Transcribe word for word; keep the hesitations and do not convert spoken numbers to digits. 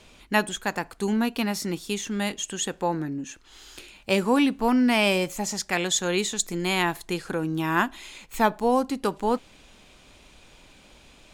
να τους κατακτούμε και να συνεχίσουμε στους επόμενους. Εγώ λοιπόν θα σας καλωσορίσω στη νέα αυτή χρονιά. Θα πω ότι το podcast